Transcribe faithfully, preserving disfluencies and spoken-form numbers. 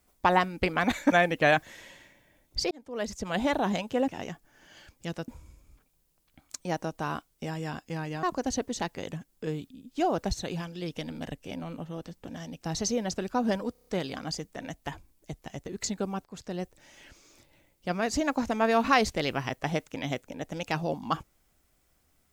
lämpimänä näin ikään. Ja siihen tulee sitten semmoinen herrahenkilö ja, ja, tot, ja, tota, ja, ja, ja, ja saako tässä pysäköidä? Joo, tässä ihan liikennemerkein on osoitettu näin. Tai se siinä oli kauhean utteelijana sitten, että, että, että yksinkö matkustelet. Ja mä, siinä kohtaa mä vielä haistelin vähän, että hetkinen, hetkinen, että mikä homma.